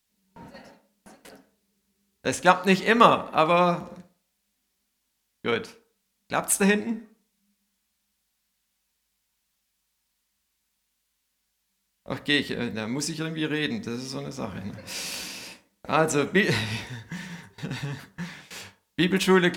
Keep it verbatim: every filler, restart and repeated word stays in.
Das klappt nicht immer, aber gut. Klappt's da hinten? Ach, gehe ich, da muss ich irgendwie reden, das ist so eine Sache. Ne? Also, Bi Bibelschule